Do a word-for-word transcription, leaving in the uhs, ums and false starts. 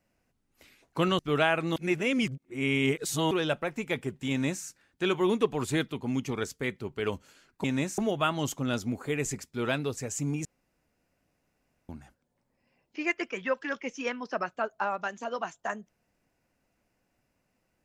Con explorarnos, Nedemi, eh, sobre la práctica que tienes, te lo pregunto por cierto con mucho respeto, pero ¿cómo vamos con las mujeres explorándose a sí mismas? Una. Fíjate que yo creo que sí hemos avanzado bastante.